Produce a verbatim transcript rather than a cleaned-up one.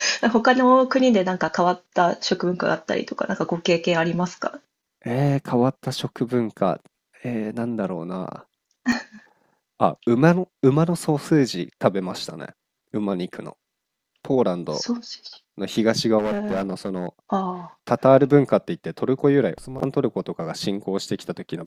他の国でなんか変わった食文化があったりとか、なんかご経験ありますか？えー、変わった食文化。えー、なんだろうな。あ、馬の、馬のソーセージ食べましたね。馬肉の。ポーランドソーセージ。の東側って、あえー、の、その、あタタール文化って言ってトルコ由来、オスマントルコとかが侵攻してきた時の